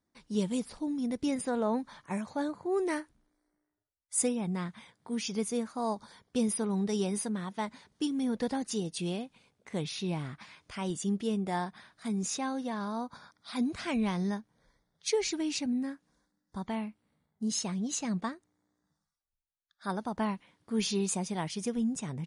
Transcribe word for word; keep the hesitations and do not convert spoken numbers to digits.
也为聪明的变色龙而欢呼呢？虽然呢，故事的最后，变色龙的颜色麻烦并没有得到解决，可是啊，它已经变得很逍遥，很坦然了。这是为什么呢？宝贝儿，你想一想吧。好了，宝贝儿，故事小雪老师就为你讲到